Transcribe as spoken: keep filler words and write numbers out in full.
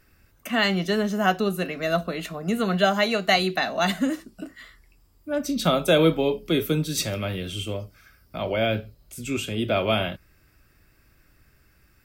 看来你真的是他肚子里面的蛔虫，你怎么知道他又带一百万？那经常在微博被封之前嘛，也是说啊，我要资助谁一百万。